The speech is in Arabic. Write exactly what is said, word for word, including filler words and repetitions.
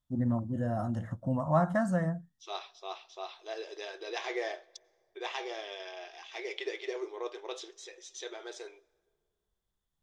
واللي موجودة عند الحكومة وهكذا يعني. صح صح صح. لا لا، ده ده ده حاجه، ده حاجه حاجه كده اكيد قوي. الامارات الامارات سابقه مثلا